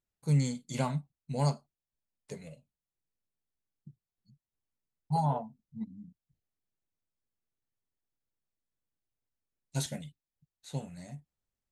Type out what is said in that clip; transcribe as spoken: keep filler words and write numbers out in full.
逆にいらんもらっても。ああ、うんうん、確かに。そうね。